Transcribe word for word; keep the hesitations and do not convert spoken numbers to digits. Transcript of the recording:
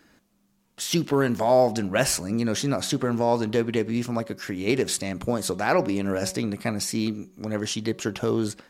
super involved in wrestling. You know, she's not super involved in W W E from like a creative standpoint. So that'll be interesting to kind of see whenever she dips her toes